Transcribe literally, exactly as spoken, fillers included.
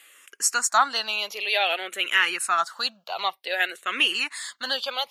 största anledningen till att göra någonting är ju för att skydda Matti och hennes familj. Men nu kan man inte